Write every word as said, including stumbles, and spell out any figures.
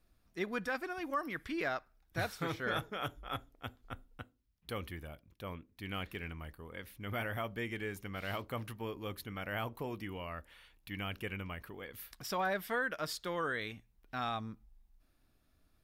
It would definitely warm your pee up. That's for sure. Don't do that. Don't. Do not get in a microwave. No matter how big it is, no matter how comfortable it looks, no matter how cold you are, do not get in a microwave. So I have heard a story. Um,